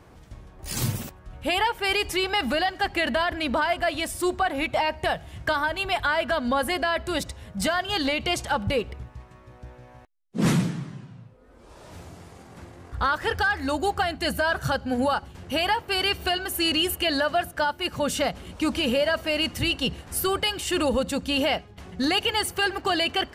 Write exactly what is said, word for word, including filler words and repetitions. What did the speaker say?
हेरा फेरी three में villain का किरदार निभाएगा ये सुपर हिट एक्टर। कहानी में आएगा मजेदार ट्विस्ट, जानिए लेटेस्ट अपडेट। आखिरकार लोगों का इंतजार खत्म हुआ। हेरा फेरी फिल्म सीरीज के लवर्स काफी खुश हैं क्योंकि हेरा फेरी थ्री की शूटिंग शुरू हो चुकी है, लेकिन इस फिल्म को लेकर